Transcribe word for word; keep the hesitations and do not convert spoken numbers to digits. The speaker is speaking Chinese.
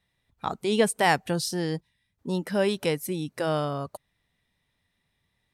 好，第一个 step 就是你可以给自己一个